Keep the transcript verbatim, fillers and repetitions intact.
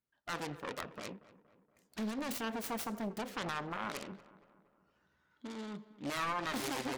of info dumping. And then there's obviously something different online. Mm, no, not really.